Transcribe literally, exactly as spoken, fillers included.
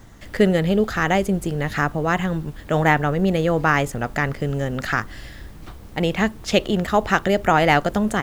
คืนเงินให้ลูกค้าได้จริงๆนะคะเพราะว่าทางโรงแรมเราไม่มีนโยบายสำหรับการคืนเงินค่ะอันนี้ถ้าเช็คอินเข้าพักเรียบร้อยแล้วก็ต้องจ่าย